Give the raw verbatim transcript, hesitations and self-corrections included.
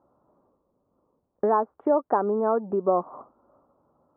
ৰাষ্ট্ৰীয় coming out দিৱস